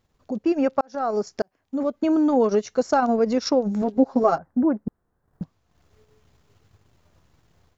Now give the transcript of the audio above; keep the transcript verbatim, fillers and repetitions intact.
Купи мне, пожалуйста, ну вот немножечко самого дешевого бухла. Будь